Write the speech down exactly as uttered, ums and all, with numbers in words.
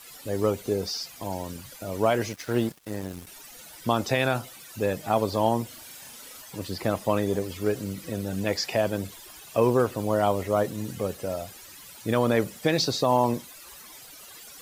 They wrote this on a writer's retreat in Montana that I was on, which is kind of funny that it was written in the next cabin over from where I was writing. But, uh, you know, when they finished the song,